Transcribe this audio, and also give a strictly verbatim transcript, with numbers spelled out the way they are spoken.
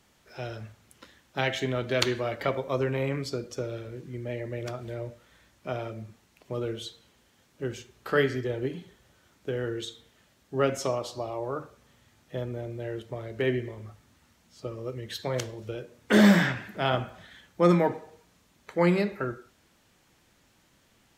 Uh, I actually know Debbie by a couple other names that uh, you may or may not know. Um, well, there's there's Crazy Debbie, there's Red Sauce Lauer, and then there's my baby mama. So let me explain a little bit. um, one of the more poignant or